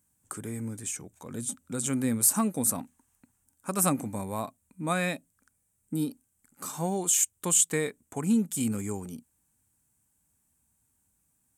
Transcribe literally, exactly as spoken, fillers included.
クレームでしょうか。レジラジオネームサンコンさん。畑さんこんばんは。前に顔をシュッとしてポリンキーのように